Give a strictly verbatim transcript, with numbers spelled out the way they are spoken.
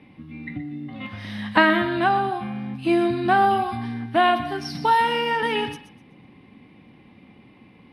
I know, you know that this way leads